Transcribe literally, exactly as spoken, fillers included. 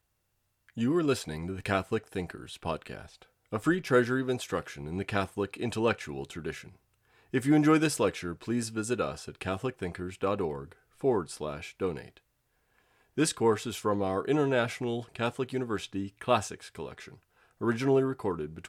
You are listening to the Catholic Thinkers Podcast, a free treasury of instruction in the Catholic intellectual tradition. If you enjoy this lecture, please visit us at catholicthinkers.org forward slash donate. This course is from our International Catholic University Classics Collection, originally recorded between